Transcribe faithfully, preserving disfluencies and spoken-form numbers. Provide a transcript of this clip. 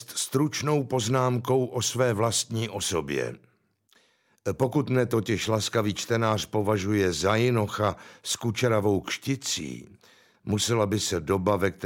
stručnou poznámkou o své vlastní osobě. Pokud mne totiž laskavý čtenář považuje za jinocha s kučeravou kšticí, musela by se doba, ve které